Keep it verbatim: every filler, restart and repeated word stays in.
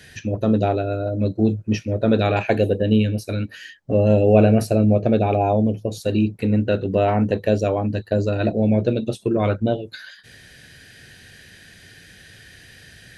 مش معتمد على مجهود، مش معتمد على حاجة بدنية مثلا، آه، ولا مثلا معتمد على عوامل خاصة ليك إن أنت تبقى عندك كذا وعندك كذا. لا، هو معتمد بس كله على دماغك.